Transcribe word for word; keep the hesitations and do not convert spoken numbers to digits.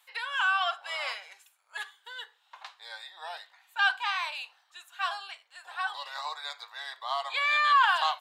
Do all of this. Yeah, you're right. It's okay. Just hold it. Just hold it. Oh, they hold it at the very bottom. Yeah. And then the top